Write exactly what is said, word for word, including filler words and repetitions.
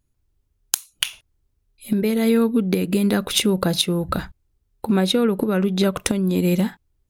Embeera y'obudde egenda kukyukakyuka. Ku makya olukuba lujja kutonnyerera